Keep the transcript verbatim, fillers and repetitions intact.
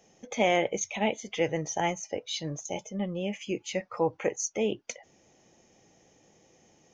Solitaire is character-driven science fiction set in a near-future corporate state.